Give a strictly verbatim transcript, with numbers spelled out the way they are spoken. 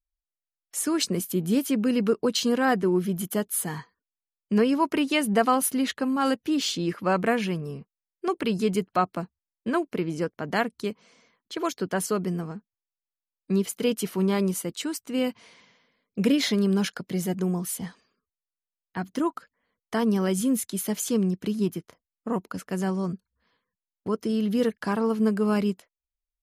В сущности, дети были бы очень рады увидеть отца. Но его приезд давал слишком мало пищи их воображению. Ну, приедет папа, ну, привезет подарки. Чего ж тут особенного? Не встретив у няни сочувствия, Гриша немножко призадумался. «А вдруг Таня Лозинский совсем не приедет?» — робко сказал он. «Вот и Эльвира Карловна говорит.